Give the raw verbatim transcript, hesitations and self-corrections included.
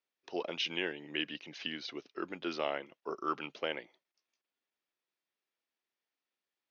engineering may be confused with urban design or urban planning.